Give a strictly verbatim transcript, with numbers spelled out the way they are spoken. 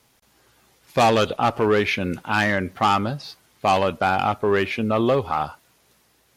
Followed Operation Iron Promise, followed by Operation Aloha.